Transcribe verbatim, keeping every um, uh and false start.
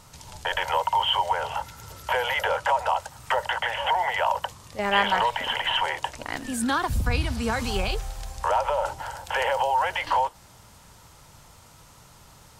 It did not go so well. Their leader, Kanan, practically threw me out. He is not easily swayed. He's not afraid of the R D A? Rather, they have already caught...